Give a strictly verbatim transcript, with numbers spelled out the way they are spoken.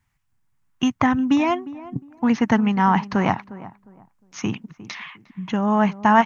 Y también hubiese terminado de estudiar. Sí, yo estaba